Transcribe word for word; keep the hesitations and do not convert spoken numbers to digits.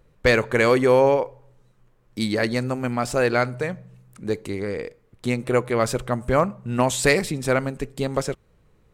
Pero creo yo, y ya yéndome más adelante, de que quién creo que va a ser campeón. No sé, sinceramente, quién va a ser